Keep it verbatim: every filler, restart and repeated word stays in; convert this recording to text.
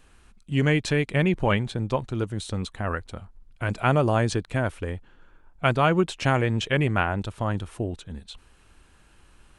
You may take any point in Doctor Livingstone's character and analyze it carefully, and I would challenge any man to find a fault in it.